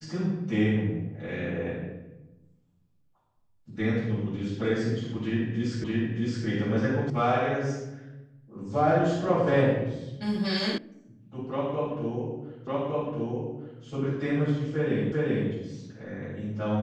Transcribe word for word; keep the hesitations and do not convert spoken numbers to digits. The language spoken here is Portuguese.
Tem um termo é, dentro do budismo para esse tipo de, de, escri- de escrita, mas é como várias, vários provérbios do próprio autor, próprio autor sobre temas diferentes. É, então,